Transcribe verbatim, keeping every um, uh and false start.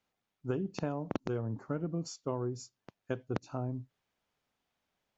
They tell their incredible stories at the time.